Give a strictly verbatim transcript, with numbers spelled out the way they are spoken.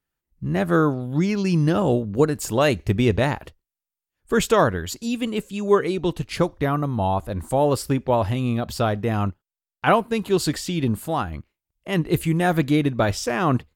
never really know what it's like to be a bat. For starters, even if you were able to choke down a moth and fall asleep while hanging upside down, I don't think you'll succeed in flying. And if you navigated by sound,